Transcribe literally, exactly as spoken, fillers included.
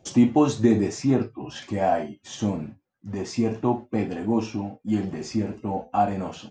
Los tipos de desiertos que hay son desierto pedregoso y el desierto arenoso.